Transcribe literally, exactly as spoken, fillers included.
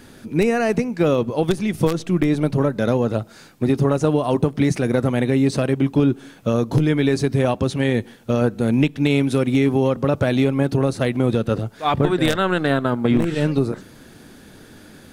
नहीं यार, I think obviously first two days में थोड़ा डरा हुआ था, मुझे थोड़ा सा वो आउट ऑफ प्लेस लग रहा था। मैंने कहा ये सारे बिल्कुल uh, घुले मिले से थे आपस में, निक uh, नेम्स और ये वो, और बड़ा पहली और मैं थोड़ा साइड में हो जाता था। आपको भी दिया ना हमने नया नाम भाई? नहीं, रहने दो सर।